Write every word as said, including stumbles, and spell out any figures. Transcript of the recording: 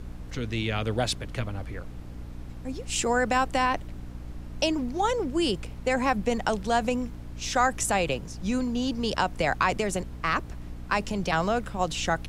after the, uh, the respite coming up here. Are you sure about that? In one week, there have been eleven shark sightings. You need me up there. I, there's an app I can download called Shark